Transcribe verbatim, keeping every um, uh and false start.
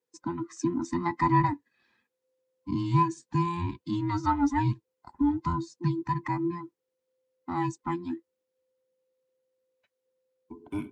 conocimos en la carrera. Y este, y nos vamos a ir juntos de intercambio a España.